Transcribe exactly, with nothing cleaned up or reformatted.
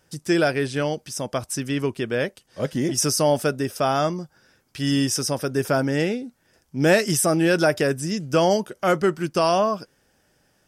quitté la région puis sont partis vivre au Québec. OK. Ils se sont fait des femmes, puis ils se sont fait des familles, mais ils s'ennuyaient de l'Acadie. Donc, un peu plus tard,